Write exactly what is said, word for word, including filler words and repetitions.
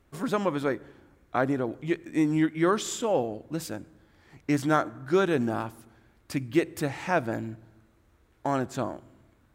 For some of us, like, I need a, in your, your soul, listen, is not good enough to get to heaven on its own.